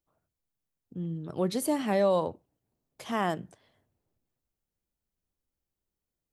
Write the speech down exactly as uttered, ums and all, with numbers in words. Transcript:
嗯，我之前还有看